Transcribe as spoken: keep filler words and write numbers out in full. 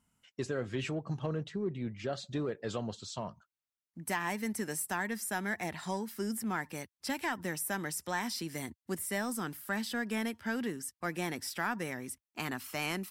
Is there a visual component to it, or do you just do it as almost a song? Dive into the start of summer at Whole Foods Market. Check out their Summer Splash event with sales on fresh organic produce, organic strawberries, and a fan